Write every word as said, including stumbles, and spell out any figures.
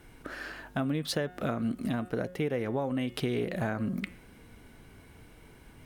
मुनीब साहब, په دا تیره یوه اونۍ کې